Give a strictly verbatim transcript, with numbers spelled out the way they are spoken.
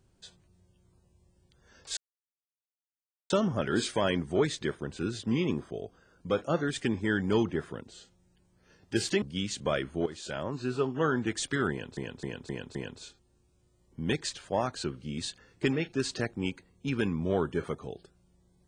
Some hunters find voice differences meaningful, but others can hear no difference. Distinguishing geese by voice sounds is a learned experience. Mixed flocks of geese can make this technique even more difficult.